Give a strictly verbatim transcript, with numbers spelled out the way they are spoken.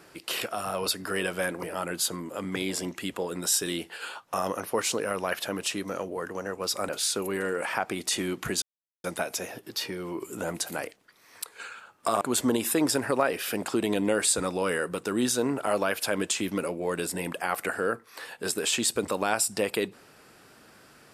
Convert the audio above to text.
Uh, it was a great event. We honored some amazing people in the city. Um, unfortunately, our Lifetime Achievement Award winner was on us, so we are happy to present that to, to them tonight. Uh, it was many things in her life, including a nurse and a lawyer, but the reason our Lifetime Achievement Award is named after her is that she spent the last decade